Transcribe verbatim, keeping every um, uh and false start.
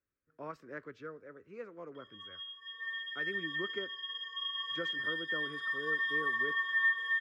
Austin Eckler, Gerald Everett. He has a lot of weapons there. I think when you look at Justin Herbert, though, in his career there with